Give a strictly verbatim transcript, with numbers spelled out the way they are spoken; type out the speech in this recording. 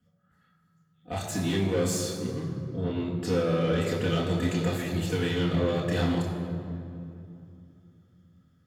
achtzehn irgendwas. Und äh, ich glaube, den anderen Titel darf ich nicht erwähnen, aber die haben auch